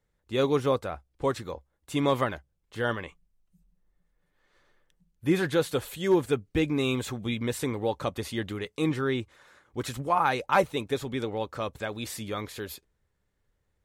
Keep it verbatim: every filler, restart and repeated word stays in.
Diogo Jota, Portugal. Timo Werner, Germany. These are just a few of the big names who will be missing the World Cup this year due to injury, which is why I think this will be the World Cup that we see youngsters